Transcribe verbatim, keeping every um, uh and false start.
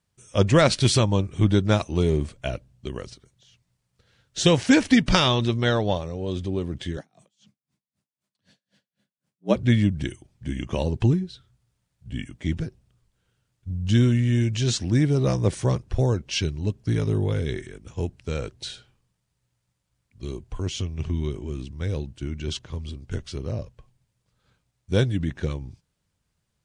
addressed to someone who did not live at the residence. So fifty pounds of marijuana was delivered to your house. What do you do? Do you call the police? Do you keep it? Do you just leave it on the front porch and look the other way and hope that the person who it was mailed to just comes and picks it up? Then you become